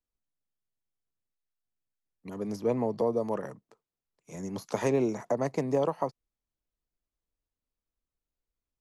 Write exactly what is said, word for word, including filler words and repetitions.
أنا بالنسبة لي الموضوع ده مرعب، يعني مستحيل الأماكن دي أروحها.